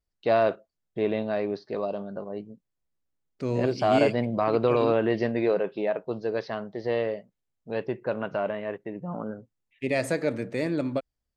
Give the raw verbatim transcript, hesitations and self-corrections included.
क्या फीलिंग आई उसके बारे में तो भाई। तो यार ये सारा दिन भाग दौड़ बिल्कुल। वाली जिंदगी हो रखी है यार, कुछ जगह शांति से व्यतीत करना चाह रहे हैं यार इस गाँव में। फिर ऐसा कर देते हैं, लंबा